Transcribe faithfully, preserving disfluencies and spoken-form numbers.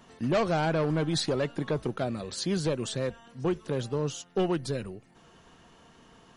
Lloga ara una bici elèctrica trucant al sis zero set vuit tres dos u vuit zero.